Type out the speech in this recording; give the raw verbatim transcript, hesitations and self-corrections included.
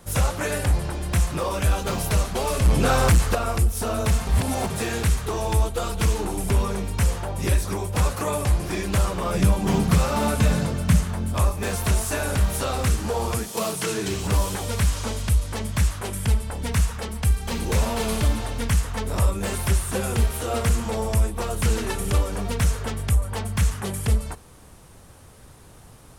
Запрет, но рядом с тобой на танцах будет кто-то другой. Есть группа крови на моем рукаве, а вместо сердца мой позывной. А вместо сердца мой позывной.